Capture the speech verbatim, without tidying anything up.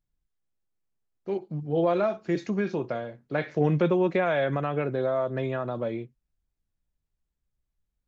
तो वो वाला फेस टू फेस होता है, लाइक फोन पे तो वो क्या है, मना कर देगा नहीं आना भाई।